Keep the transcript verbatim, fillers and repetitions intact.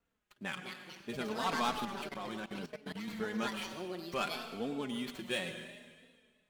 Now, this has a lot of options which you're probably not going to use very much, but the one we're going to use today